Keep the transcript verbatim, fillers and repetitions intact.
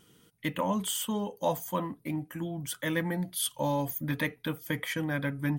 It also often includes elements of detective fiction and adventure.